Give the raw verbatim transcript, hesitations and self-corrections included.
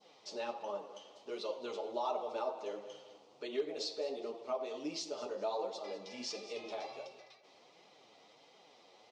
Snap-on. There's a, there's a lot of them out there, but you're going to spend, you know, probably at least one hundred dollars on a decent impact gun.